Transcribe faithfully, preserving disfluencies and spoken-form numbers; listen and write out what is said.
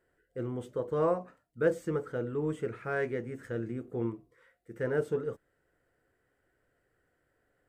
المستطاع، بس ما تخلوش الحاجة دي تخليكم تتناسوا الإخوة.